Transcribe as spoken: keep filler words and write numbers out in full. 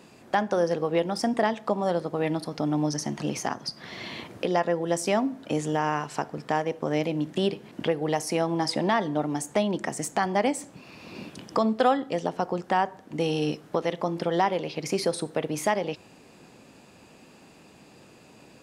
tanto desde el gobierno central como de los gobiernos autónomos descentralizados. La regulación es la facultad de poder emitir regulación nacional, normas técnicas, estándares. Control es la facultad de poder controlar el ejercicio, supervisar el ejercicio.